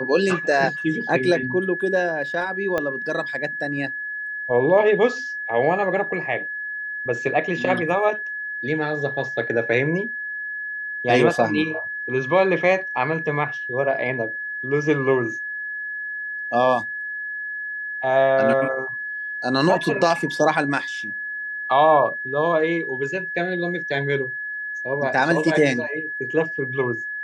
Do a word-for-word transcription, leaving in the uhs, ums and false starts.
بقول لي انت، اكلك كله كده شعبي ولا بتجرب حاجات تانية؟ والله بص، هو انا بجرب كل حاجه، بس الاكل الشعبي امم دوت ليه معزه خاصه كده، فاهمني؟ يعني ايوه مثلا فاهمك. ايه، الاسبوع اللي فات عملت محشي ورق عنب، لوز اللوز. اه انا آه انا نقطة اخر. ضعفي بصراحة المحشي. اه اللي هو ايه، وبالذات كمان اللي امي بتعمله، انت صوابع عملت ايه صوابع كده تاني؟ ايه، تتلف بلوز.